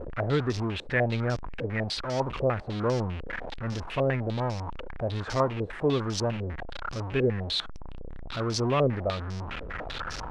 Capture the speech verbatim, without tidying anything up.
I heard that he was standing up against all the class alone and defying them all, that his heart was full of resentment, of bitterness. I was alarmed about him.